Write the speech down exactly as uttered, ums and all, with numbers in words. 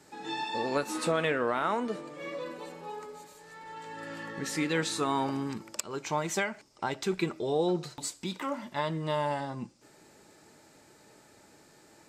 Let's turn it around. We see there's some electronics there. I took an old speaker and um,